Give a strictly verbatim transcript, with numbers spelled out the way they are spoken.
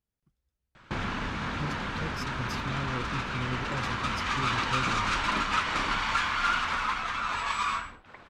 Most attacks against malware implemented as an execution program.